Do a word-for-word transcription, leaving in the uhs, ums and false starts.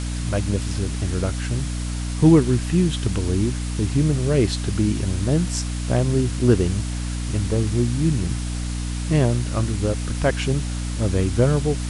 magnificent introduction, who would refuse to believe the human race to be an immense family living in brotherly union, and under the protection of a venerable